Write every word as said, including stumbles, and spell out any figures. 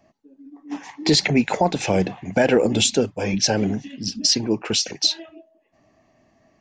This can be quantified and better understood by examining single crystals.